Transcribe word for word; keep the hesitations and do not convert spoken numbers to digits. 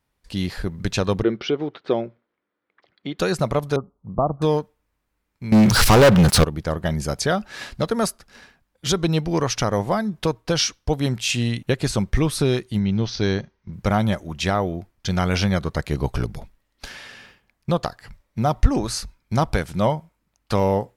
bycia dobrym przywódcą. I to jest naprawdę bardzo chwalebne, co robi ta organizacja. Natomiast żeby nie było rozczarowań, to też powiem Ci, jakie są plusy i minusy brania udziału czy należenia do takiego klubu. No tak, na plus na pewno to